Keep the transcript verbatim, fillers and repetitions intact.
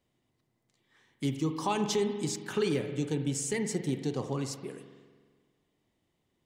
If your conscience is clear, you can be sensitive to the Holy Spirit.